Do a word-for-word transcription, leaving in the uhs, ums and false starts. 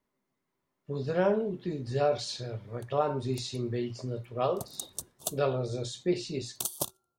Podran utilitzar-se reclams i cimbells naturals de les espècies